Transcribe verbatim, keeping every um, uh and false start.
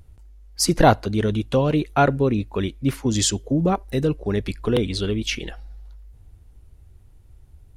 Si tratta di roditori arboricoli diffusi su Cuba ed alcune piccole isole vicine.